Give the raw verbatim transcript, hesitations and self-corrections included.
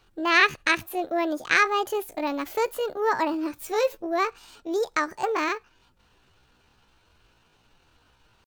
nach achtzehn Uhr nicht arbeitest oder nach vierzehn Uhr oder nach zwölf Uhr, wie auch immer,